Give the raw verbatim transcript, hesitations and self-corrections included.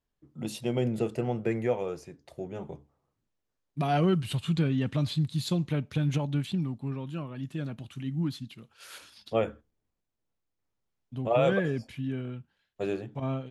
Le cinéma, il nous offre tellement de bangers, euh, c'est trop bien, quoi. Bah ouais, puis surtout, t'as- il y a plein de films qui sortent, plein, plein de genres de films, donc aujourd'hui, en réalité, il y en a pour tous les goûts aussi, tu vois. Ouais. Donc Ouais, bah, ouais, et puis, euh, vas-y, vas-y. bah,